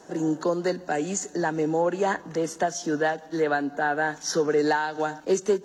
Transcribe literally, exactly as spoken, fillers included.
rincón del país la memoria de esta ciudad levantada sobre el agua. Este